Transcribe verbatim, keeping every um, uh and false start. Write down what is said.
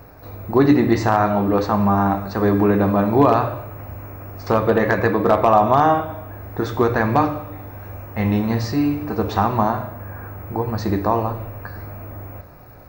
gue jadi bisa ngobrol sama cewek bule damban gue. Setelah P D K T beberapa lama, terus gue tembak, endingnya sih tetap sama, gue masih ditolak.